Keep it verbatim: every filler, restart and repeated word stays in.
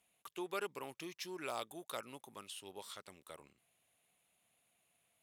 اکتوبر برونٛٹھٕے چھُ لاگو کرنُک منصوبہٕ ختم کرُن۔